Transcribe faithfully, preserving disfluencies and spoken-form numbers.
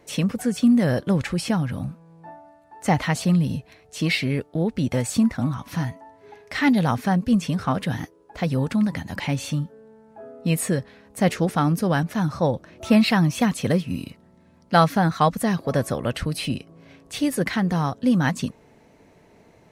情不自禁地露出笑容。在他心里，其实无比的心疼老范，看着老范病情好转，他由衷地感到开心。一次，在厨房做完饭后，天上下起了雨，老范毫不在乎地走了出去，妻子看到立马紧